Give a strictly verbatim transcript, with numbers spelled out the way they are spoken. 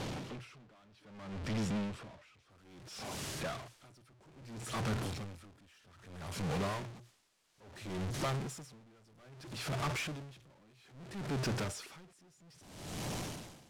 Und schon gar nicht, wenn man Wiesen vorab schon verrät. Ja, also für Kundendienstarbeit braucht man wirklich starke Nerven, oder? Okay, dann ist es wieder soweit. Ich verabschiede mich bei euch. Bitte, bitte, dass, falls ihr es nicht